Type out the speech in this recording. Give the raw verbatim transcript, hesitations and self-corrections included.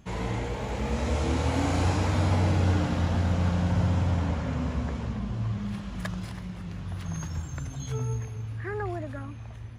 I don't know where to go.